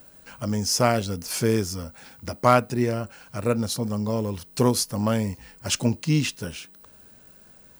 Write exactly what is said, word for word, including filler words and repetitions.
a mensagem da defesa da pátria. A Rádio Nacional de Angola trouxe também as conquistas